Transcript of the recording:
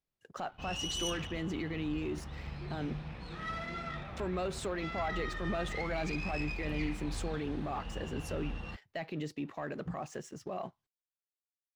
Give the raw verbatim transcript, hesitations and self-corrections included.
plastic storage bins that you're going to use. Um, for most sorting projects, for most organizing projects, you're going to need some sorting boxes. And so that can just be part of the process as well.